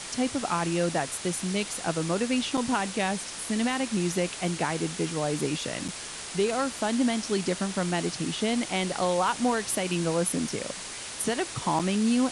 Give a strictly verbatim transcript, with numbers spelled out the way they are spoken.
type of audio that's this mix of a motivational podcast, cinematic music, and guided visualization. They are fundamentally different from meditation and a lot more exciting to listen to. Instead of calming you